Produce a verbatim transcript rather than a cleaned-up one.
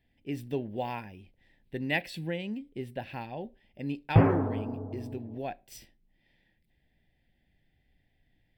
is the why. The next ring is the how, and the outer ring is the what.